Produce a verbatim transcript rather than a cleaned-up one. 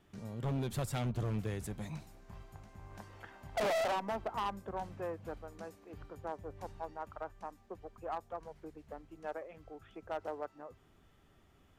Რომლებს ამ დრომდე ეძებენ? რამას ამ დრომდე ეძებენ? მე ის გზაზე სოფელ ნაკრასთან მსუბუქი ავტომობილიდან მდინარე ენგურში გადავარდნილ